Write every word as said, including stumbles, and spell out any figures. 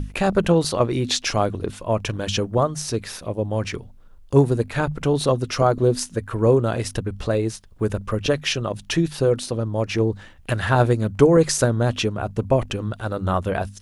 Capitals of each triglyph are to measure one-sixth of a module. Over the capitals of the triglyphs, the corona is to be placed with a projection of two-thirds of a module and having a Doric cymatium at the bottom and another at the